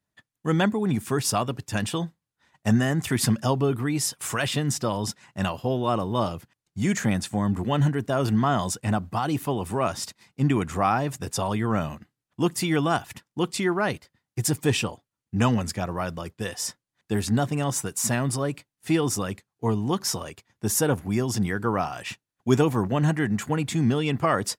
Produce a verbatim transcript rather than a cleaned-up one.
Remember when you first saw the potential? And then through some elbow grease, fresh installs, and a whole lot of love, you transformed one hundred thousand miles and a body full of rust into a drive that's all your own. Look to your left. Look to your right. It's official. No one's got a ride like this. There's nothing else that sounds like, feels like, or looks like the set of wheels in your garage. With over one hundred twenty-two million parts,